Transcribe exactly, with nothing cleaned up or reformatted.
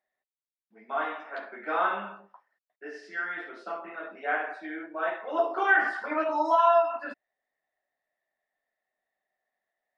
We might have begun this series with something of the attitude like, well, of course, we would love to